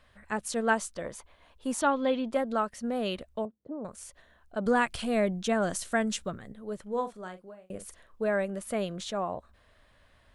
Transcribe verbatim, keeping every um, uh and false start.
At Sir Leicester's, he saw Lady Dedlock's maid, Hortense, a black-haired, jealous Frenchwoman with wolf-like ways, wearing the same shawl.